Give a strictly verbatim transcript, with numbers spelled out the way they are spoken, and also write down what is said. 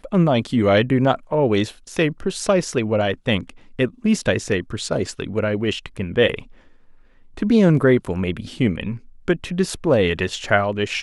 Unlike you, I do not always say precisely what I think. At least I say precisely what I wish to convey. To be ungrateful may be human, but to display it is childish.